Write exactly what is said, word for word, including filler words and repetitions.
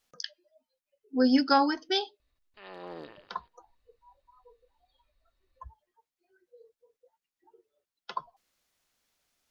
Will you go with me?